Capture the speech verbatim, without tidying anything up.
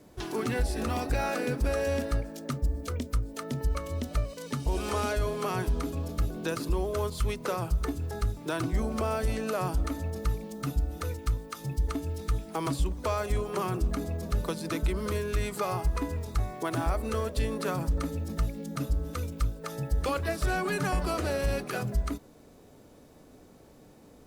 Onye si no ga ebe. Oh my, oh my, there's no one sweeter than you, my healer. I'm a superhuman, cause you they give me liver when I have no ginger. But they say we don't go make up.